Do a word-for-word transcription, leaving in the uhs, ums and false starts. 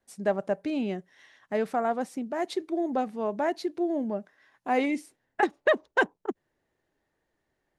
Assim, dava tapinha. Aí eu falava assim, bate bumba, vó, bate bumba. Aí